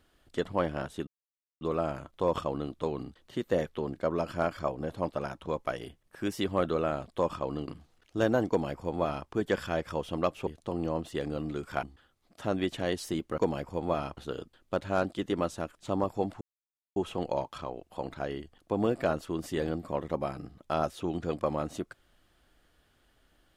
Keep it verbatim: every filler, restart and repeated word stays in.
เจ็ดร้อยห้าสิบดอลลาร์ต่อข้าวหนึ่งต้นที่แตกต่างกับราคาข้าวในท้องตลาดทั่วไปคือสี่ร้อยดอลลาร์ต่อข้าวหนึ่งและนั่นก็หมายความว่าเพื่อจะขายข้าวสำหรับส่งต้องยอมเสียเงินหรือขาดท่านวิชัยศรีประก็หมายความว่าเสริฐประธานกิตติมศักดิ์สมาคมผู้ส่งออกข้าวของไทยประเมินการสูญเสียเงินของรัฐบาลอาจสูงถึงประมาณสิบ